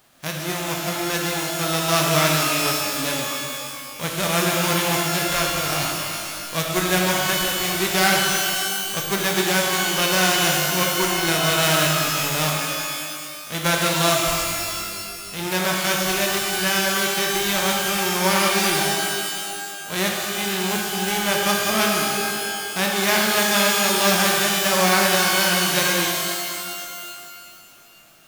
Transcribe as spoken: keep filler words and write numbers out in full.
هدي محمد صلى الله عليه وسلم، وشر الأمور محدثاتها، وكل محدثة بدعة، وكل بدعة ضلالة، وكل ضلالة في النار. عباد الله، إن محاسن الإسلام كثيرة وعظيمة، ويكفي المسلم فخرا أن يعلم أن الله جل وعلا ما أنزل